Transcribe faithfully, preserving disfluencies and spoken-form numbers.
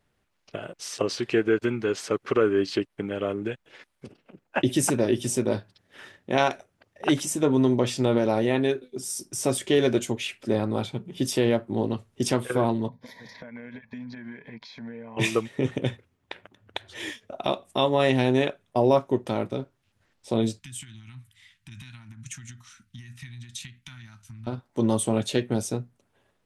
Ya, Sasuke dedin de Sakura diyecektin herhalde. İkisi de, ikisi de. Ya ikisi de bunun başına bela. Yani S- Sasuke ile de çok şipleyen var. Hiç şey yapma onu. Hiç hafife Evet, alma. sen öyle deyince bir ekşimeyi aldım. A- Ama yani Allah kurtardı. Sana ciddi söylüyorum. Dedi herhalde bu çocuk yeterince çekti hayatında. Bundan sonra çekmesin.